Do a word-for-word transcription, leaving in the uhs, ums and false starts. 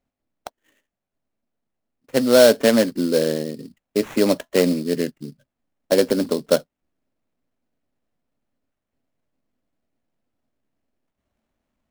تحب بقى تعمل آه، ايه في يومك التاني غير الحاجات اللي انت قلتها؟